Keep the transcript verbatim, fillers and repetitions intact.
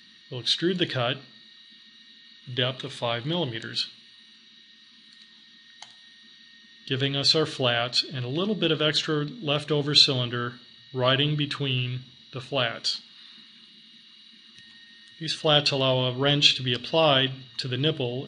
We'll extrude the cut, depth of five millimeters, giving us our flats and a little bit of extra leftover cylinder riding between the flats. These flats allow a wrench to be applied to the nipple